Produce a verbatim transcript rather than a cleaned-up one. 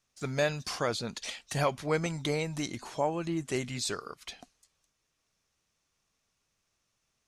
the men present to help women gain the equality they deserved.